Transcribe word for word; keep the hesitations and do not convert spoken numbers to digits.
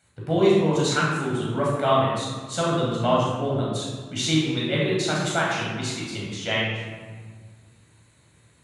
The boys brought us handfuls of rough garments, some of them as large as walnuts, receiving with evident satisfaction biscuits in exchange.